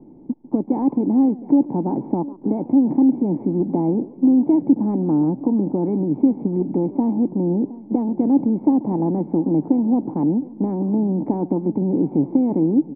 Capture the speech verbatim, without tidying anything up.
ก็จะอาจเห็นให้เกิดภาวะช็อกและถึงขั้นเสี่ยงชีวิตได้เนื่องจากที่ผ่านมาก็มีกรณีเสียชีวิตโดยสาเหตุนี้ดังเจ้าหน้าที่สาธารณสุขในแขวงหัวผันนางหนึ่งกล่าวต่อวิทยุเอเชียเสรี